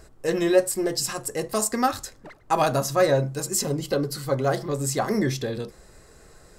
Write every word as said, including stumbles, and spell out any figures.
In den letzten Matches hat es etwas gemacht, aber das war ja, das ist ja nicht damit zu vergleichen, was es hier angestellt hat.